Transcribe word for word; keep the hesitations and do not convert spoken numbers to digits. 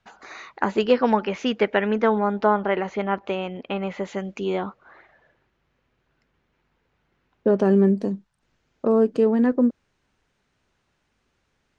Así que es como que sí, te permite un montón relacionarte en, en ese sentido. Totalmente. ¡Ay, qué buena